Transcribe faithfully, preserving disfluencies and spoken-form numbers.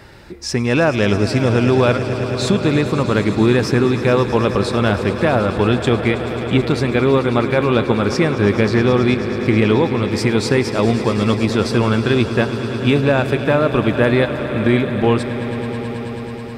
Señalarle a los vecinos del lugar su teléfono para que pudiera ser ubicado por la persona afectada por el choque, y esto se encargó de remarcarlo la comerciante de calle Lordi, que dialogó con Noticiero seis aun cuando no quiso hacer una entrevista, y es la afectada propietaria del Volkswagen